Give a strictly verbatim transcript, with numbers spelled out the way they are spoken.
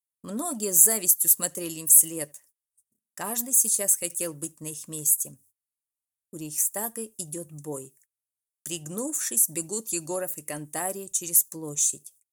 Многие с завистью смотрели им вслед. Каждый сейчас хотел быть на их месте. У Рейхстага идет бой. Пригнувшись, бегут Егоров и Кантария через площадь.